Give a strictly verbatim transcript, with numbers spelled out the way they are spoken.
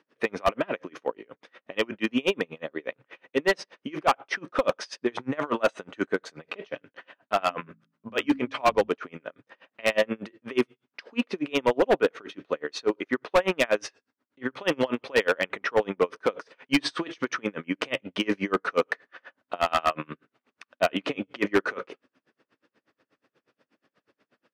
things automatically for you, and it would do the aiming and everything. In this, you've got two cooks. There's never less than two cooks in the kitchen, um, but you can toggle between them. And they've tweaked the game a little bit for two players. So if you're playing as if you're playing one player and controlling both cooks, you switch between them. You can't give your cook um, uh, you can't give your cook